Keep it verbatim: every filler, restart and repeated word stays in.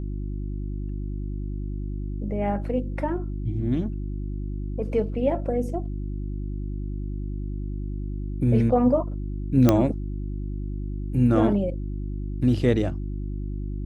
De África. Uh-huh. Etiopía, ¿puede ser? ¿El Mm, Congo? No, No, no, no, ni idea. Nigeria.